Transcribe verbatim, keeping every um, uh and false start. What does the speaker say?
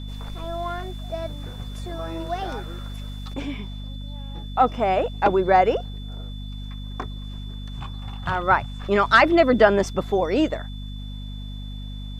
I wanted to wait. Okay, are we ready? All right. You know, I've never done this before either.